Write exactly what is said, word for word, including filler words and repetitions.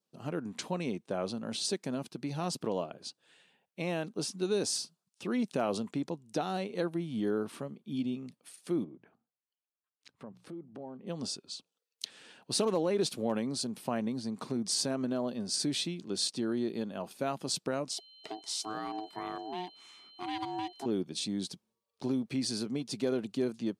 one hundred twenty-eight thousand are sick enough to be hospitalized. And listen to this, three thousand people die every year from eating food, from foodborne illnesses. Well, some of the latest warnings and findings include salmonella in sushi, listeria in alfalfa sprouts, glue that's used to glue pieces of meat together to give the